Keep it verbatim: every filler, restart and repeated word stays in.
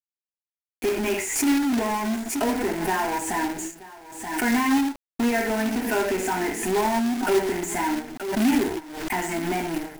It makes two long, open vowel sounds. For now, we are going to focus on its long, open sound, U, as in menu.